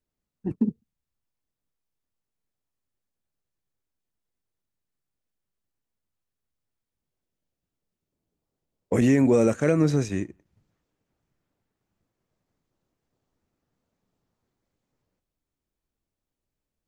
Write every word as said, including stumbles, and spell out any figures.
Oye, en Guadalajara no es así.